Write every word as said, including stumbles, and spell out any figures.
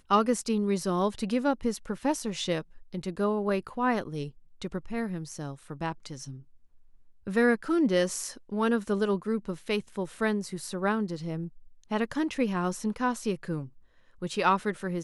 Augustine resolved to give up his professorship and to go away quietly to prepare himself for baptism. Verecundus, one of the little group of faithful friends who surrounded him, had a country house in Cassiacum, which he offered for his